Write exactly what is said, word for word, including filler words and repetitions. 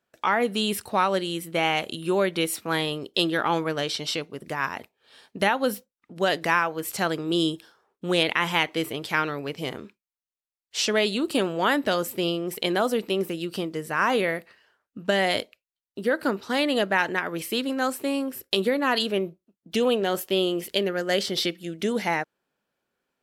Are these qualities that you're displaying in your own relationship with God? That was what God was telling me when I had this encounter with him. Sheree, you can want those things, and those are things that you can desire, but you're complaining about not receiving those things, and you're not even doing those things in the relationship you do have.